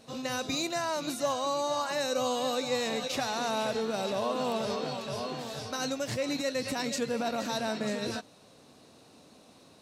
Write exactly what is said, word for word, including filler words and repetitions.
نبینم زائرای کربلا. معلومه خیلی دل تنگ شده برای حرمه.